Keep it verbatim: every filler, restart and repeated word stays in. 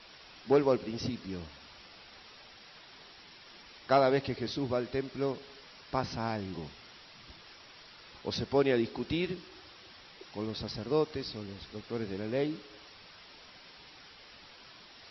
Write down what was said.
Vuelvo al principio. Cada vez que Jesús va al templo pasa algo. O se pone a discutir con los sacerdotes o los doctores de la ley,